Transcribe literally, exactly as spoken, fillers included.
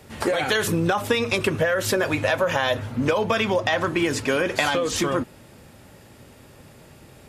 Yeah. Like, there's nothing in comparison that we've ever had. Nobody will ever be as good, and so I'm super... True.